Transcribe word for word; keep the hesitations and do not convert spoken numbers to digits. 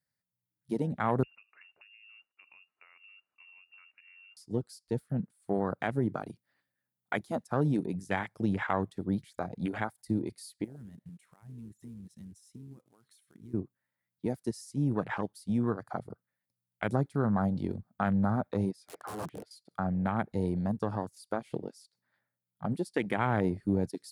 Getting out of looks different for everybody. I can't tell you exactly how to reach that. You have to experiment and try new things and see what works for you. You have to see what helps you recover. I'd like to remind you, I'm not a psychologist. I'm not a mental health specialist. I'm just a guy who has experienced